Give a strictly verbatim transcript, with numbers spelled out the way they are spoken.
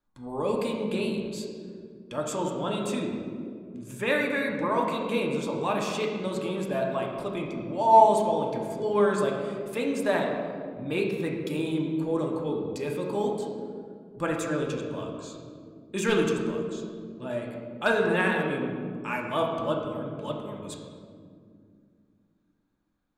Broken games. Dark Souls one and two. Very, very broken games. There's a lot of shit in those games that, like, clipping through walls, falling through floors, like, things that make the game, quote-unquote, difficult, but it's really just bugs. It's really just bugs. Like, other than that, I mean, I love Bloodborne. Bloodborne was